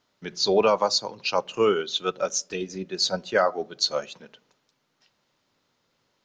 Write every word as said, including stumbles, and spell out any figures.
Mit Sodawasser und Chartreuse wird als Daisy de Santiago bezeichnet.